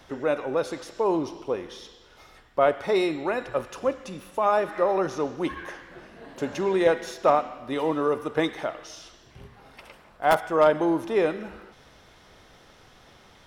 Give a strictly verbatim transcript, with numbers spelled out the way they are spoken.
to rent a less exposed place by paying rent of twenty-five dollars a week to Juliette Stott, the owner of the Pink House. After I moved in,